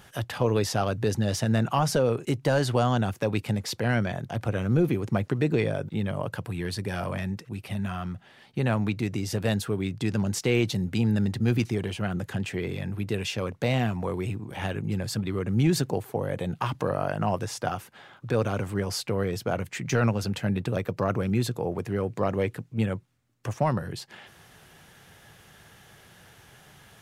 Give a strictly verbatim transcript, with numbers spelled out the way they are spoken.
a totally solid business. And then also it does well enough that we can experiment. I put out a movie with Mike Birbiglia, you know, a couple years ago, and we can, um, you know, we do these events where we do them on stage and beam them into movie theaters around the country. And we did a show at BAM where we had, you know, somebody wrote a musical for it and opera and all this stuff built out of real stories, out of true journalism turned into like a Broadway musical with real Broadway, you know, performers.